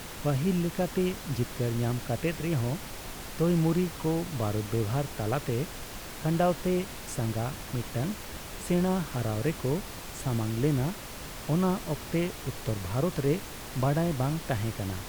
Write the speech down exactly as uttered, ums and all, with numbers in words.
ᱯᱟᱹᱦᱤᱞ ᱞᱮᱠᱟᱛᱮ ᱡᱤᱛᱠᱟᱹᱨ ᱧᱟᱢ ᱠᱟᱛᱮᱫ ᱨᱮᱦᱚᱸ ᱛᱳᱭᱢᱩᱨᱤ ᱠᱚ ᱵᱟᱹᱨᱩᱫᱽ ᱵᱮᱣᱦᱟᱨ ᱛᱟᱞᱟᱛᱮ ᱠᱷᱟᱱᱰᱟᱣᱛᱮ ᱥᱟᱸᱜᱟ ᱢᱤᱫᱴᱟᱝ ᱥᱮᱬᱟ ᱦᱟᱨᱟᱣ ᱨᱮᱠᱚ ᱥᱟᱢᱟᱝ ᱞᱮᱱᱟ, ᱚᱱᱟ ᱚᱠᱛᱮ ᱩᱛᱛᱚᱨ ᱵᱷᱟᱨᱚᱛ ᱨᱮ ᱵᱟᱰᱟᱭ ᱵᱟᱝ ᱛᱟᱦᱮᱸ ᱠᱟᱱᱟ ᱾